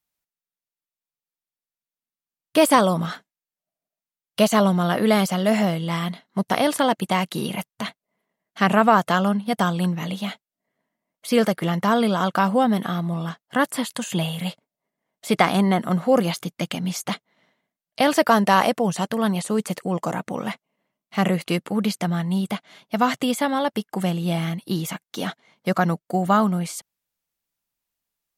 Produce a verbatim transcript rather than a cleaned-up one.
Kesäloma. Kesälomalla yleensä löhöillään, mutta Elsalla pitää kiirettä. Hän ravaa talon ja tallin väliä. Siltakylän tallilla alkaa huomenaamulla ratsastusleiri. Sitä ennen on hurjasti tekemistä. Elsa kantaa Epun satulan ja suitset ulkorapulle. Hän ryhtyy puhdistamaan niitä ja vahtii samalla pikkuveljeään Iisakkia, joka nukkuu vaunuissa.